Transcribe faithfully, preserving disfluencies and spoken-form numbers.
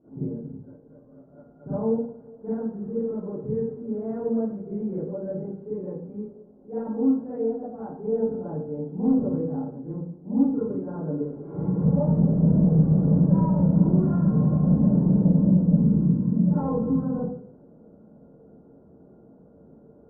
Então, quero dizer para vocês que é uma alegria quando a gente chega aqui e a música entra para dentro da gente. Muito obrigado, viu? Muito obrigada mesmo. Está à altura da